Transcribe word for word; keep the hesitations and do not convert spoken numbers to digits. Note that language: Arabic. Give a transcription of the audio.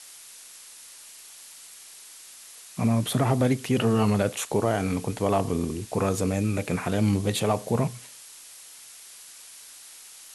انا بصراحه بقالي كتير ما لعبتش كوره، يعني انا كنت بلعب الكوره زمان لكن حاليا ما بقتش العب كوره.